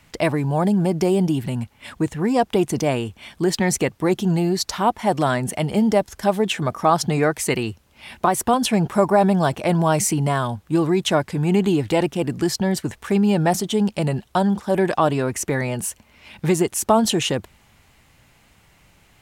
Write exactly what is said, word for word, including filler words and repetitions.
Every morning, midday, and evening. With three updates a day, listeners get breaking news, top headlines, and in-depth coverage from across New York City. By sponsoring programming like N Y C Now, you'll reach our community of dedicated listeners with premium messaging and an uncluttered audio experience. Visit sponsorship